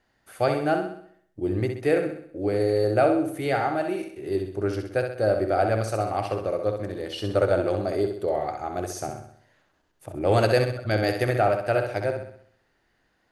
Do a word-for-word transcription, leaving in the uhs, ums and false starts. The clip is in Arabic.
فاينل والميد ترم، ولو في عملي البروجكتات بيبقى عليها مثلا عشر درجات من ال عشرين درجه اللي هم ايه بتوع اعمال السنه. فاللي هو انا دايما معتمد على الثلاث حاجات.